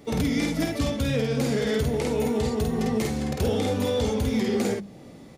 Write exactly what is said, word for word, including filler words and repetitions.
Dite dove